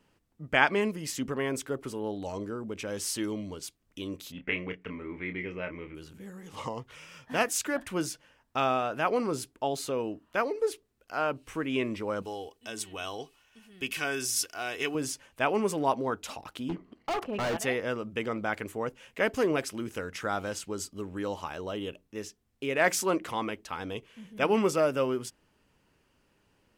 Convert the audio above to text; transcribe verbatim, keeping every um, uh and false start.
Batman v Superman script was a little longer, which I assume was in keeping with the movie because that movie was very long. That script was, uh, that one was also, that one was uh, pretty enjoyable as well mm-hmm. because uh, it was, that one was a lot more talky. Okay, got I'd it. say uh, big on back and forth. Guy playing Lex Luthor, Travis, was the real highlight. He had, this, he had excellent comic timing. Mm-hmm. That one was, uh, though, it was